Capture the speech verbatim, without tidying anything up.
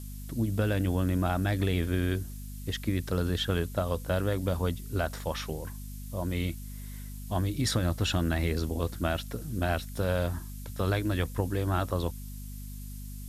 úgy belenyúlni már meglévő és kivitelezés előtt álló tervekbe, hogy lett fasor, ami, ami iszonyatosan nehéz volt, mert, mert tehát a legnagyobb problémát azok